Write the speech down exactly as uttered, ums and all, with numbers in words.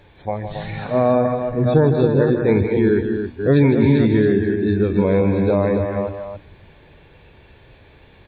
Fine. Uh, in terms of everything here, everything that you see here is of my own design.